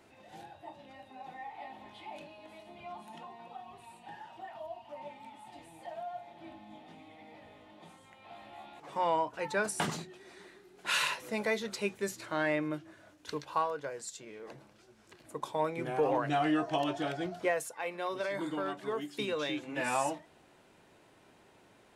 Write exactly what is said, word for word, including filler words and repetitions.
That never ever came in me, all so close, but always disappears. Paul, I just think I should take this time to apologize to you for calling you now, boring. Now you're apologizing? Yes, I know that I hurt your feelings. Now?